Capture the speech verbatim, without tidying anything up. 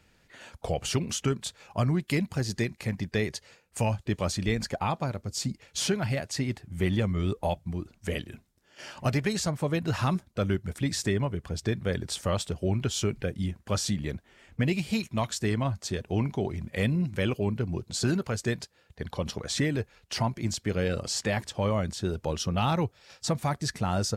Korruptionsdømt og nu igen præsidentkandidat for det brasilianske Arbejderparti, synger her til et vælgermøde op mod valget. Og det blev som forventet ham, der løb med flest stemmer ved præsidentvalgets første runde søndag i Brasilien. Men ikke helt nok stemmer til at undgå en anden valgrunde mod den siddende præsident, den kontroversielle, Trump-inspirerede og stærkt højreorienterede Bolsonaro, som faktisk klarede sig